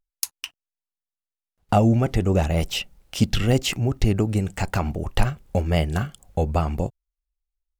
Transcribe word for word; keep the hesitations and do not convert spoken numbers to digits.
Auma tedo ga rech. Kit rech motedo gin kaka mbuta, omena, obambo,